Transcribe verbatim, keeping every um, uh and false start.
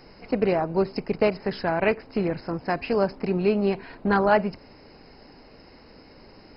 В октябре госсекретарь США Рекс Тиллерсон сообщил о стремлении наладить